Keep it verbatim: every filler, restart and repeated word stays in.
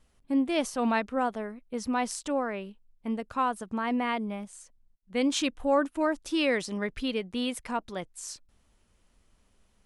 And this, O my brother, is my story, and the cause of my madness." Then she poured forth tears and repeated these couplets.